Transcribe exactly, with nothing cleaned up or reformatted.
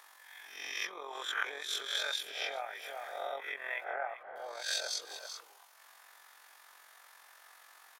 Sure was a great success for Shive. I hope you make that more accessible.